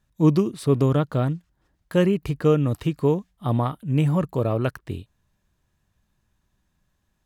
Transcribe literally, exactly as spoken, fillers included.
ᱩᱫᱩᱜ ᱥᱚᱫᱚᱨ ᱟᱠᱟᱱ ᱠᱟᱹᱨᱤ ᱴᱷᱤᱠᱟᱹ ᱱᱚᱛᱷᱤ ᱠᱚ ᱟᱢᱟᱜ ᱱᱮᱦᱚᱨ ᱠᱚᱨᱟᱣ ᱞᱟᱹᱠᱛᱤ ᱾